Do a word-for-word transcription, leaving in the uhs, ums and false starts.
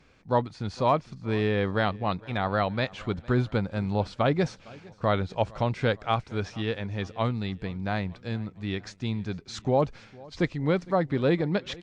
Robertson's side for their round one N R L match with Brisbane in Las Vegas. Crichton's off contract after this year and has only been named in the extended squad. Sticking with rugby league, and Mitch